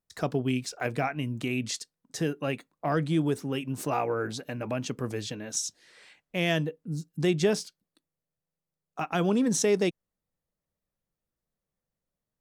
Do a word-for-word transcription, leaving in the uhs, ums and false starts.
couple weeks, I've gotten engaged to like argue with Leighton Flowers and a bunch of provisionists. And they just, I won't even say they